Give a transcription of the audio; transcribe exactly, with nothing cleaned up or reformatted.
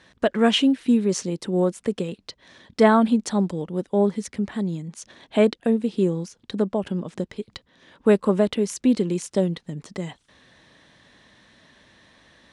but rushing furiously towards the gate, down he tumbled with all his companions, head over heels, to the bottom of the pit, where Corvetto speedily stoned them to death.